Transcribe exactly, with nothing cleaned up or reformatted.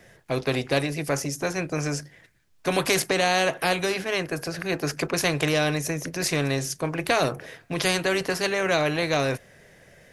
autoritarios y fascistas. Entonces, como que esperar algo diferente a estos sujetos que pues se han criado en esta institución es complicado. Mucha gente ahorita celebraba el legado de